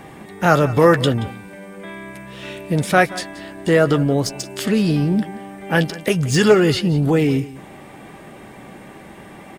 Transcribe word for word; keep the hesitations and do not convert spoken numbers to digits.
are a burden. In fact, they are the most freeing and exhilarating way